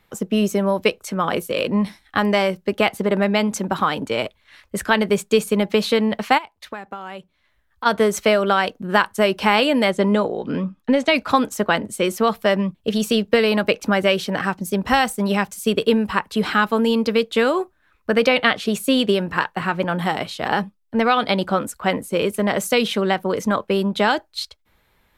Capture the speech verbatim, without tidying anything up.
abusing or victimising, and there gets a bit of momentum behind it, there's kind of this disinhibition effect whereby others feel like that's okay and there's a norm and there's no consequences. So often if you see bullying or victimisation that happens in person, you have to see the impact you have on the individual, but they don't actually see the impact they're having on Hershia, and there aren't any consequences, and at a social level it's not being judged.